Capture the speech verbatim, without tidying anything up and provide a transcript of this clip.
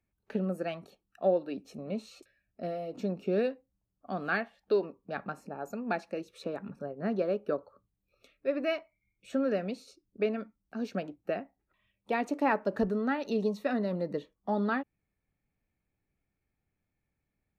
kırmızı renk olduğu içinmiş. E, çünkü onlar doğum yapması lazım. Başka hiçbir şey yapmalarına gerek yok. Ve bir de şunu demiş, benim hoşuma gitti. Gerçek hayatta kadınlar ilginç ve önemlidir. Onlar